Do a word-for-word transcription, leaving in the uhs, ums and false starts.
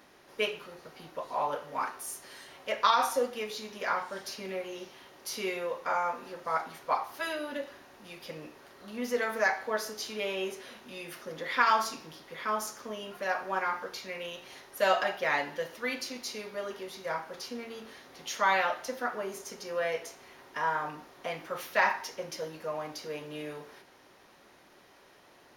big group of people all at once. It also gives you the opportunity to, um, you're bought, you've bought food, you can use it over that course of two days, you've cleaned your house, you can keep your house clean for that one opportunity. So again, the three two two really gives you the opportunity to try out different ways to do it um, and perfect until you go into a new